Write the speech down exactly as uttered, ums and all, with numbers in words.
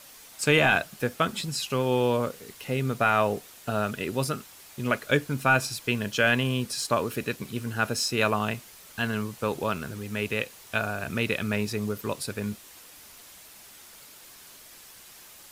So yeah, the function store came about. Um, it wasn't, you know, like OpenFAS has been a journey to start with. It didn't even have a C L I, and then we built one, and then we made it uh, made it amazing with lots of in